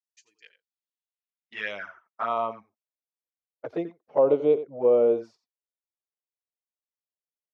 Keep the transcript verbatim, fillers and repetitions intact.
Yeah. Um, I think part of it was